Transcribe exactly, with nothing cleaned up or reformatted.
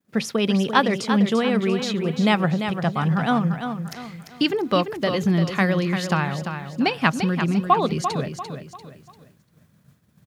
persuading the other to enjoy a read she would never have picked up on her own. Even a book that isn't entirely your style may have some redeeming qualities to it.